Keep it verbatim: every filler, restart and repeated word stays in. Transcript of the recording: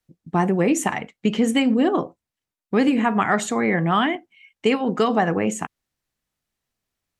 by the wayside, because they will. Whether you have my, our story or not, they will go by the wayside.